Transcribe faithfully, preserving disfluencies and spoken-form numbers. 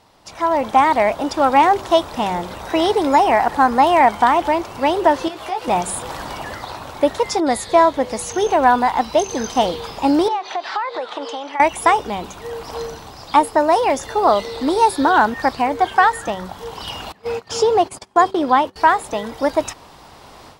Colored batter into a round cake pan, creating layer upon layer of vibrant, rainbow-hued goodness. The kitchen was filled with the sweet aroma of baking cake, and Mia could hardly contain her excitement. As the layers cooled, Mia's mom prepared the frosting. She mixed fluffy white frosting with a